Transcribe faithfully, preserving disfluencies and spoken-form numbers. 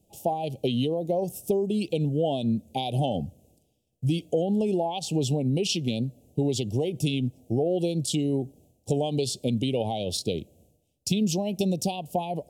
five a year ago, thirty and one at home. The only loss was when Michigan, who was a great team, rolled into Columbus and beat Ohio State. Teams ranked in the top five